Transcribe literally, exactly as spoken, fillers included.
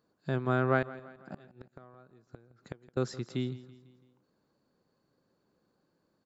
Am I right? And Nicaragua is the capital city.